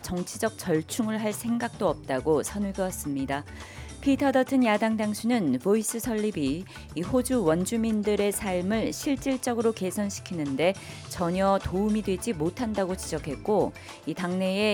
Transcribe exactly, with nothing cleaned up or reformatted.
정치적 절충을 할 생각도 없다고 선을 그었습니다. 피터 더튼 야당 당수는 보이스 설립이 이 호주 원주민들의 삶을 실질적으로 개선시키는데 전혀 도움이 되지 못한다고 지적했고 이 당내에